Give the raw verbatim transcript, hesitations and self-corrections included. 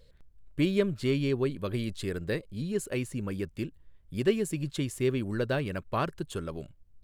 PMJAY வகையைச் சேர்ந்த ESIC மையத்தில் இதயச் சிகிச்சை சேவை உள்ளதா எனப் பார்த்துச் சொல்லவும்.